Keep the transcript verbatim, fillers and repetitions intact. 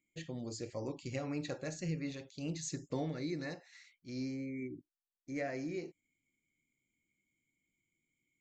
como você falou, que realmente até cerveja quente se toma aí, né? E, e aí